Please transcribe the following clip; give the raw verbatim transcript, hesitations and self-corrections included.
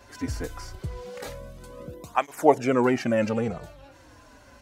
sixty-six. I'm a fourth generation Angelino.